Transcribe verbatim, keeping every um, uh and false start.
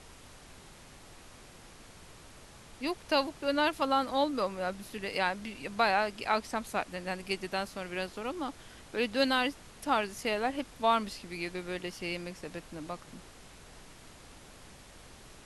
Yok, tavuk döner falan olmuyor mu ya bir süre, yani bir, bayağı ge- akşam saatlerinde, yani geceden sonra biraz zor ama böyle döner tarzı şeyler hep varmış gibi geliyor, böyle şey yemek sepetine baktım.